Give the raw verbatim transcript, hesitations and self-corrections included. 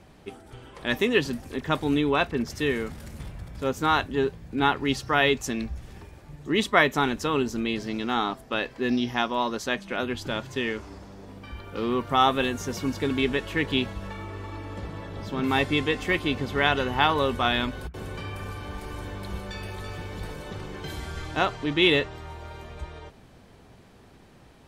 And I think there's a, a couple new weapons too. So it's not just not resprites, and resprites on its own is amazing enough, but then you have all this extra other stuff too. Oh, Providence, this one's gonna be a bit tricky. This one might be a bit tricky because we're out of the Hallowed biome. Oh, we beat it.